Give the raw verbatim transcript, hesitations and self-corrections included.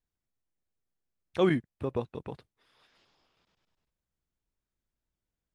Ah oui, peu importe, peu importe.